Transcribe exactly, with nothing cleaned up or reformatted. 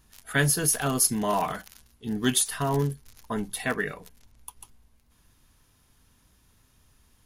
Frances Alice Marr in Ridgetown, Ontario.